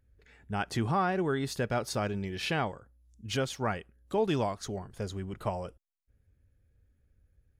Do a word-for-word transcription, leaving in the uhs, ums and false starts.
Not too high to where you step outside and need a shower. Just right. Goldilocks warmth, as we would call it.